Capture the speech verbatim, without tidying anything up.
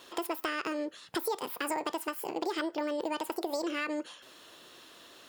das, was da ähm, passiert ist, also über das, was über die Handlungen, über das, was die gesehen haben.